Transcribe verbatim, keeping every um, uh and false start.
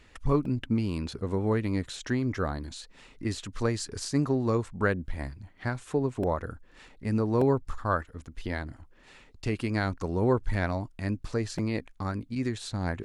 A potent means of avoiding extreme dryness is to place a single loaf bread pan, half full of water, in the lower part of the piano, taking out the lower panel and placing it on either side